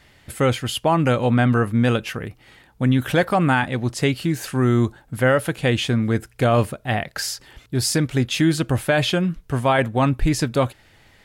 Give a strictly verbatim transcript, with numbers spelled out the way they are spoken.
first responder or member of military. When you click on that, it will take you through verification with GovX. You'll simply choose a profession, provide one piece of document.